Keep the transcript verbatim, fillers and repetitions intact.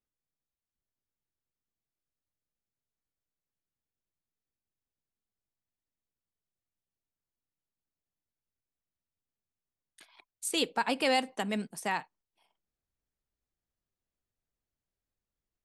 Sí, pa- hay que ver también, o sea,